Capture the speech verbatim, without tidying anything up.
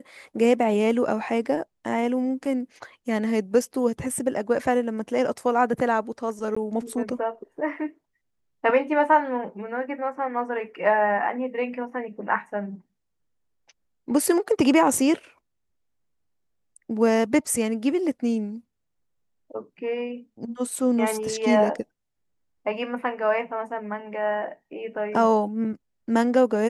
جايب عياله او حاجة، عياله ممكن يعني هيتبسطوا، وهتحس بالاجواء فعلا لما تلاقي الاطفال قاعدة تلعب وتهزر ومبسوطة. بالظبط. طب انتي مثلا من من وجهة مثلا نظرك آه انهي درينك مثلا يكون احسن؟ بصي ممكن تجيبي عصير وبيبسي، يعني تجيبي الاتنين، اوكي. نص ونص يعني تشكيلة آه، كده. اجيب مثلا جوافة مثلا مانجا، ايه طيب؟ او م- مانجا وجوافة